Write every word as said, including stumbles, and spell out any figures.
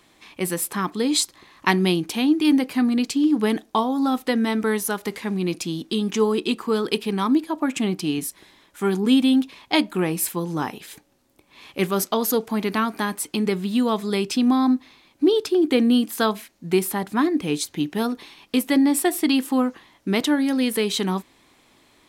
is established and maintained in the community when all of the members of the community enjoy equal economic opportunities for leading a graceful life. It was also pointed out that in the view of late Imam, meeting the needs of disadvantaged people is the necessity for materialization of